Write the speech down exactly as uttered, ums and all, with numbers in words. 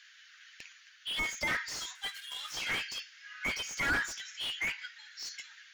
He has done so much more writing that he starts to feel like a ghost too.